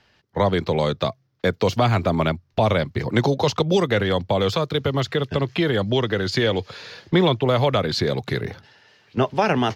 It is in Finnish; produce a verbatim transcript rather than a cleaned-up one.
ravintoloita, että olisi vähän tämmöinen parempi. Niin kuin, koska burgeri on paljon. Sä oot, Ripe, myös kirjoittanut kirjan Burgerin sielu. Milloin tulee Hodarin sielukirja? No varmaan